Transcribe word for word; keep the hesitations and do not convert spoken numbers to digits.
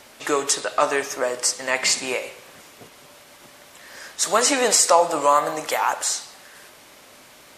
go to the other threads in X D A. So once you've installed the ROM and the gaps,